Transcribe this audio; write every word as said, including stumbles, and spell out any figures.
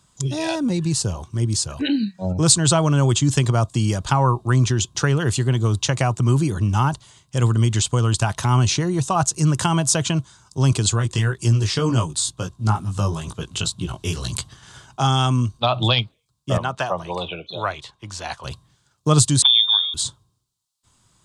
Yeah, eh, maybe so. Maybe so. Uh, Listeners, I want to know what you think about the uh, Power Rangers trailer. If you're going to go check out the movie or not, head over to major spoilers dot com and share your thoughts in the comment section. Link is right there in the show notes, but not the link, but just, you know, a link. Um, not link. Yeah, from, not that link. The Legend of Zelda. Right, exactly. Let us do some.